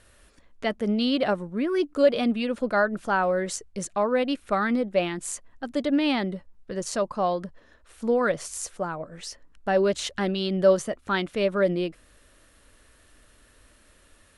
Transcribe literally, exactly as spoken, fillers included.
that the need of really good and beautiful garden flowers is already far in advance of the demand for the so-called florists' flowers, by which I mean those that find favor in the